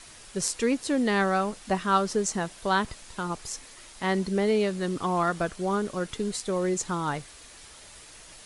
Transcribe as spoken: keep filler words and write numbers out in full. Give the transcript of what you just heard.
The streets are narrow, the houses have flat tops, and many of them are but one or two stories high.